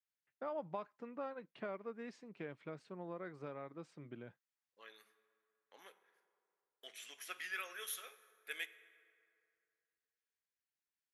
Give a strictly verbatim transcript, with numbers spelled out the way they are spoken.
Ya, ama baktığında, hani, kârda değilsin ki enflasyon olarak zarardasın bile. Aynen. Ama otuz dokuza bir lira alıyorsa demek